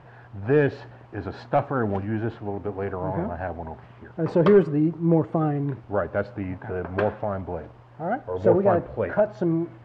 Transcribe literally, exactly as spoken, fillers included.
This is a stuffer, and we'll use this a little bit later on, okay. and I have one over here. And so here's the more fine... Right, that's the, the more fine blade. All right, so we got to cut some